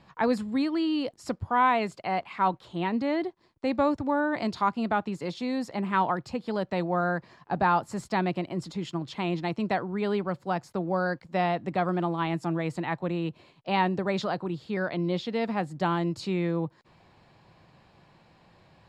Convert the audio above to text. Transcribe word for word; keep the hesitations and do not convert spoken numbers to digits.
I was really surprised at how candid they both were in talking about these issues and how articulate they were about systemic and institutional change. And I think that really reflects the work that the Government Alliance on Race and Equity and the Racial Equity Here initiative has done to